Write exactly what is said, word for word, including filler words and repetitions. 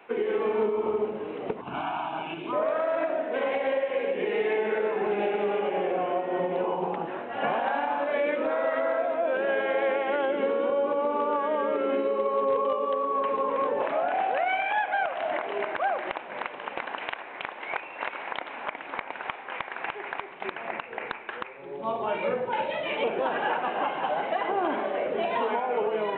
Not my birthday.